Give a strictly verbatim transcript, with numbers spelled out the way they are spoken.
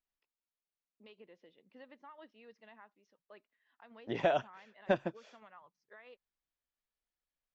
make a decision. Because if it's not with you, it's gonna have to be so like I'm wasting my Yeah. time and I with someone else, right?